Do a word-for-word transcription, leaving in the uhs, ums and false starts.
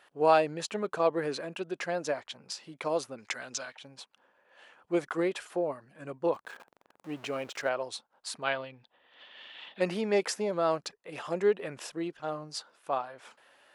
Why, Mister Micawber has entered the transactions. He calls them transactions. With great form in a book, rejoined Traddles, smiling. And he makes the amount a hundred and three pounds five.